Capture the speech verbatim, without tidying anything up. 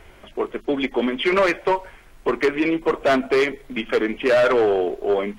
transporte público. Menciono esto porque es bien importante diferenciar o, o